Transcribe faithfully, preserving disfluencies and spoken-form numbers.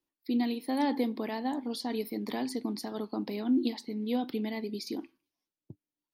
Finalizada la temporada, Rosario Central se consagró campeón y ascendió a Primera División.